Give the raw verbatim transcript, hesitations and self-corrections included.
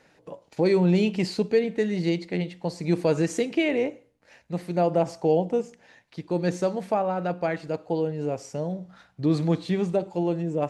Foi um link super inteligente que a gente conseguiu fazer sem querer, no final das contas, que começamos a falar da parte da colonização, dos motivos da colonização.